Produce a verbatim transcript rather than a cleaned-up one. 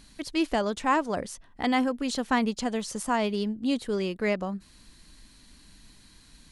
We're to be fellow travelers, and I hope we shall find each other's society mutually agreeable.